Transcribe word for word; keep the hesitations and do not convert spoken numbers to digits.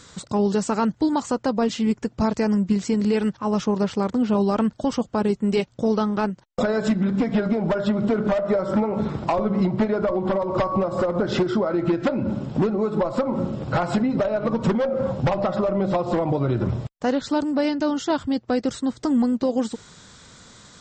Тосқауыл жасаған. Бұл мақсатта большевиктік партияның белсенділерін алашордашылардың жауларын қолшоқпар ретінде қолданған. Саяси билікке келген большевиктер партиясының алып империяда ұлтаралық қатынастарды шешу әрекетін мен өз басым кәсіби даярлығы төмен балташылармен салыстырған болар едім. Тарихшылардың баяндауынша Ахмет Байтұрсыновтың мың тоғыз жүз